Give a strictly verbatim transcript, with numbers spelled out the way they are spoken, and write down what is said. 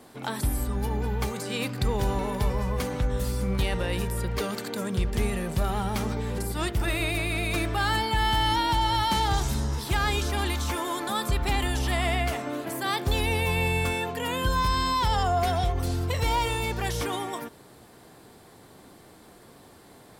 А судьи кто? Не боится тот, кто не прерывал судьбы полет. Я еще лечу, но теперь уже с одним крылом. Верю и прошу.